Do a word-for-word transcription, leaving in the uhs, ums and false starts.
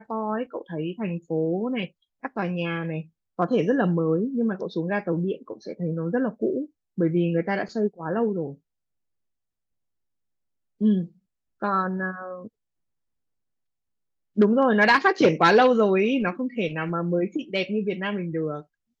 Singapore ấy, cậu thấy thành phố này, các tòa nhà này có thể rất là mới nhưng mà cậu xuống ga tàu điện cậu sẽ thấy nó rất là cũ, bởi vì người ta đã xây quá lâu rồi. Ừ. Còn à, đúng rồi, nó đã phát triển quá lâu rồi ý, nó không thể nào mà mới xịn đẹp như Việt Nam mình được.